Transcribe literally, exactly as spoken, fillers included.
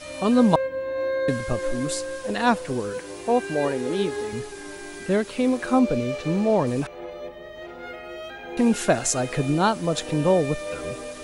On the morning of the papoose, and afterward, both morning and evening, there came a company to mourn and confess I could not much condole with them.